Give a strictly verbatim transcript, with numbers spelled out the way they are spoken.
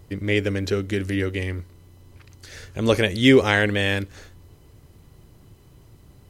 made them into a good video game. I'm looking at you, Iron Man.